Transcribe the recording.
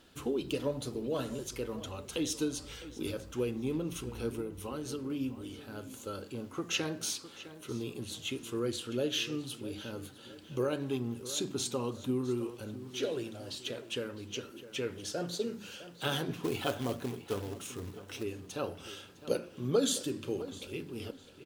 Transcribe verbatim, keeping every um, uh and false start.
Before we get on to the wine, let's get on to our tasters. We have Duane Newman from Cover Advisory. We have uh, Ian Cruikshanks from the Institute for Race Relations. We have branding superstar guru and jolly nice chap Jeremy J- Jeremy Sampson. And we have Malcolm McDonald from Clientele. But most importantly, we have